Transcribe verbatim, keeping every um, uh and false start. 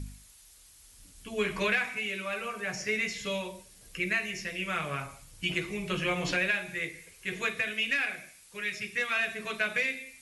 tuvo el coraje y el valor de hacer eso que nadie se animaba y que juntos llevamos adelante, que fue terminar con el sistema de F J P